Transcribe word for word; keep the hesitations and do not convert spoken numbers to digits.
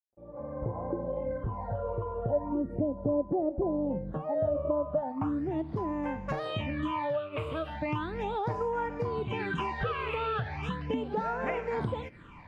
Nyawang sampean wanita